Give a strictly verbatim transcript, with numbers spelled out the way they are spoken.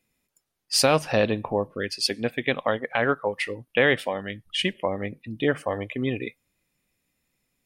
South Head incorporates a significant agricultural, dairy farming, sheep farming, and deer farming community.